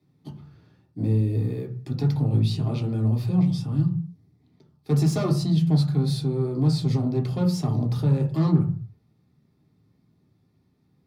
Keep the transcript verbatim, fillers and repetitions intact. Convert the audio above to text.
Mais peut-être qu'on réussira jamais à le refaire, j'en sais rien. En fait, c'est ça aussi, je pense que ce, moi, ce genre d'épreuve, ça rend très humble.